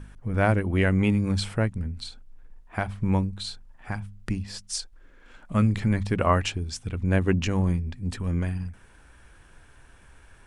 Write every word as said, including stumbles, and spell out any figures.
Without it we are meaningless fragments, half monks, half beasts, unconnected arches that have never joined into a man.